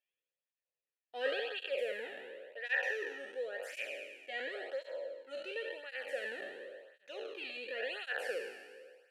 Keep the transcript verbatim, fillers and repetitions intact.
অলিম্পিকে যেমন রাজুর রূপও আছে, তেমন তো প্রতিমা কুমারী যেন ডুব কেলেঙ্কারিও আছে।